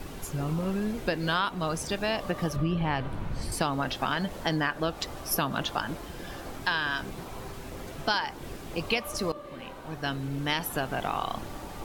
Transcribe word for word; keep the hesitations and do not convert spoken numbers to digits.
some of it, but not most of it, because we had so much fun and that looked so much fun. Um, but it gets to a point where the mess of it all